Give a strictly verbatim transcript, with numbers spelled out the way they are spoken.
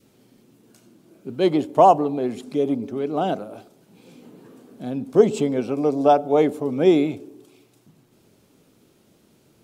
The biggest problem is getting to Atlanta. And preaching is a little that way for me.